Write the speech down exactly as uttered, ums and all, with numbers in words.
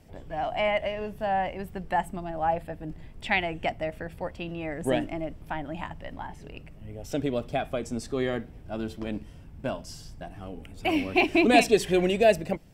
though. And it was uh, it was the best moment of my life. I've been trying to get there for fourteen years, right. and, and it finally happened last week. There you go. Some people have cat fights in the schoolyard. Others win belts. That's how, that's how it works. Let me ask you this: when you guys become